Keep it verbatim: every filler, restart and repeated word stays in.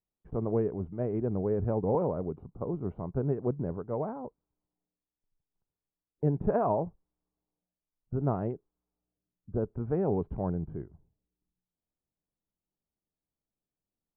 on the way it was made and the way it held oil, I would suppose, or something, it would never go out. Until the night that the veil was torn in two.